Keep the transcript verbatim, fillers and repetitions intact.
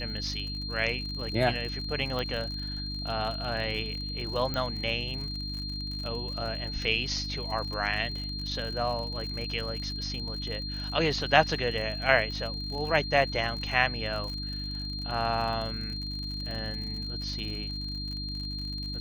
legitimacy, right? Like, yeah. you know, if you're putting like a uh, a a well-known name oh, uh, and face to our brand, so they'll like make it like seem legit. Okay, so that's a good. Uh, all right, so we'll write that down. Cameo, um, and let's see.